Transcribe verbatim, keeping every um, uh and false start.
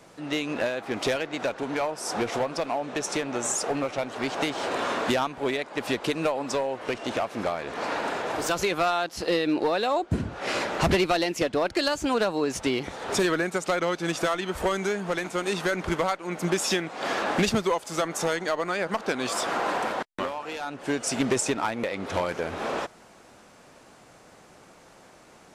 Dingen, äh, für ein Charity, da tun wir auch, wir sponsern auch ein bisschen, das ist unwahrscheinlich wichtig. Wir haben Projekte für Kinder und so, richtig affengeil. Du sagst, ihr wart im Urlaub. Habt ihr die Valencia dort gelassen oder wo ist die? Tja, die Valencia ist leider heute nicht da, liebe Freunde. Valencia und ich werden privat uns ein bisschen nicht mehr so oft zusammen zeigen, aber naja, macht ja nichts. Florian fühlt sich ein bisschen eingeengt heute.